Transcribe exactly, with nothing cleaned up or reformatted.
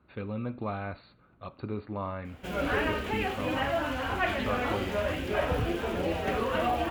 fill in the glass up to this line with tea from charcoal.